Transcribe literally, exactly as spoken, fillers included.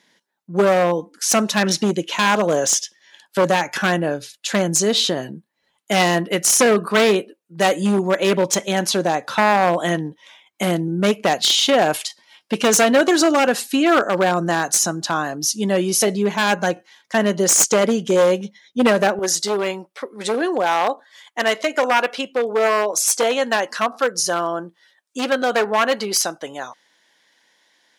will sometimes be the catalyst for that kind of transition. And it's so great that you were able to answer that call and and make that shift, because I know there's a lot of fear around that sometimes. You know, you said you had like kind of this steady gig, you know, that was doing doing well. And I think a lot of people will stay in that comfort zone even though they want to do something else.